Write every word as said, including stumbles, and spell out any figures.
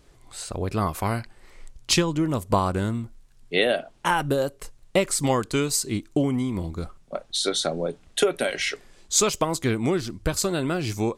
Ça va être l'enfer. Children of Bodom. Yeah. Abbott, Ex Mortus et Oni, mon gars. Ouais, ça, ça va être tout un show. Ça, je pense que moi, je, personnellement, j'y vais